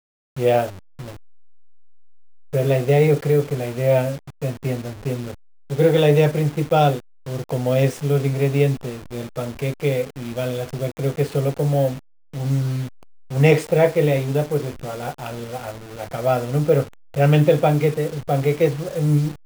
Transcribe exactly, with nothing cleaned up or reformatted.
Ya. Pero la idea, yo creo que la idea, te entiendo, entiendo. Yo creo que la idea principal, por cómo es los ingredientes del panqueque y vale el azúcar, creo que es solo como un, un extra que le ayuda pues esto, al, al, al acabado, ¿no? Pero realmente el panqueque, el panqueque es